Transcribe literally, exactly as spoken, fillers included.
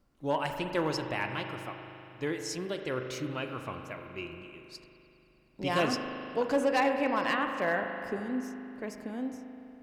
Well, I think there was a bad microphone. There, it seemed like there were two microphones that were being used. Because yeah. Well, because the guy who came on after, Coons, Chris Coons,